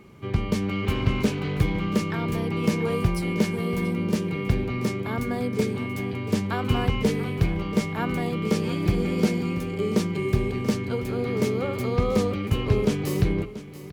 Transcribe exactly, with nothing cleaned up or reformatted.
I may be way too clean. I may be, I might be, I may be.